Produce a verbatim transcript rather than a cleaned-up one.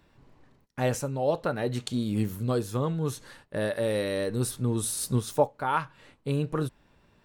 a essa nota, né, de que nós vamos é, é, nos, nos, nos focar em produzir